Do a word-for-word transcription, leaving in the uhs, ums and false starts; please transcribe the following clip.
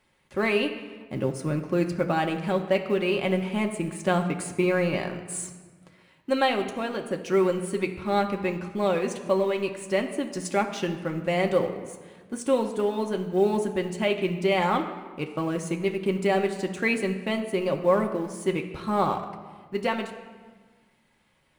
Three, and also includes providing health equity and enhancing staff experience. The male toilets at Drouin Civic Park have been closed following extensive destruction from vandals. The store's doors and walls have been taken down. It follows significant damage to trees and fencing at Warragul Civic Park. The damage